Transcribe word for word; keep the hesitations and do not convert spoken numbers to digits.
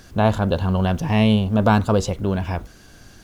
ได้ครับเดี๋ยวทางโรงแรมจะให้แม่บ้านเข้าไปเช็คดูนะครับ